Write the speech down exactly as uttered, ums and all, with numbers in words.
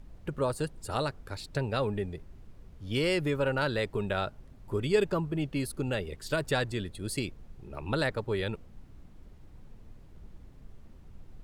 Process చాలా కష్టంగా ఉండింది. ఏ వివరణ లేకుండా కొరియర్ కంపెనీ తీసుకున్న ఎక్స్ట్రా ఛార్జీలు చూసి నమ్మలేకపోయాను.